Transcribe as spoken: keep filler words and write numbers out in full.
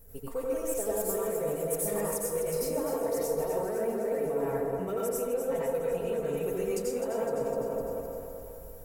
He quickly starts migrating its grasp within two hours without worrying where you are. Most people had quick healing within two hours.